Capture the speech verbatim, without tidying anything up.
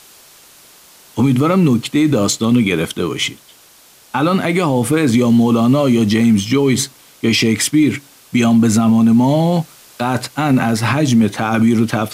امیدوارم نکته داستان رو گرفته باشید. الان اگه حافظ یا مولانا یا جیمز جویس یا شکسپیر بیان به زمان ما، قطعاً از حجم تعبیر و تفسیر